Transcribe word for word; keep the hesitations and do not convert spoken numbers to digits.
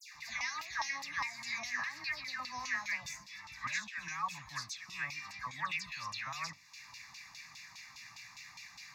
Register now before it's too late. For more details, dial